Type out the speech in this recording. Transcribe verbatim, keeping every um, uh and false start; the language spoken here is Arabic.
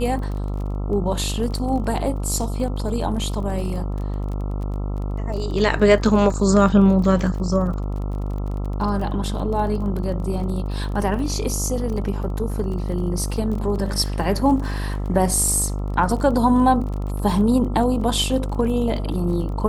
وبشرته بقت صافية بطريقة مش طبيعية. حقيقي لا بجد هم فظاع في الموضوع ده فظاع. اه لا ما شاء الله عليهم بجد. يعني ما تعرفيش ايه السر اللي بيحطوه في ال في السكين برودكتس بتاعتهم، بس اعتقد هم فاهمين قوي بشرة كل يعني كل